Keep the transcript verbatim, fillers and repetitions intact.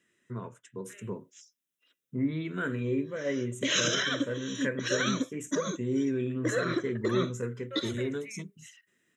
Normal, futebol, futebol. E, mano, e aí vai, esse cara que não sabe, o cara não sabe nem o que é escanteio, ele não sabe o que é gol, não sabe o que é pênalti.